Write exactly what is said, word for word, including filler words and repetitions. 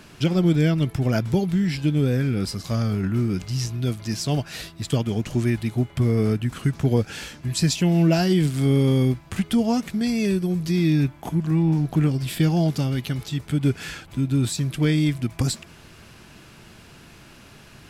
Jardin moderne pour la Bambuche de Noël, ça sera le dix-neuf décembre, histoire de retrouver des groupes euh, du cru pour euh, une session live euh, plutôt rock, mais dans des couleurs, couleurs différentes, hein, avec un petit peu de, de, de synthwave, de post